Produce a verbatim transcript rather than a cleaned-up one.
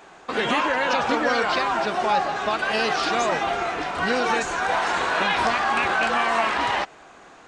Okay, keep your head Just up. Just a world challenger fight, but a show. Use it from Frank McNamara.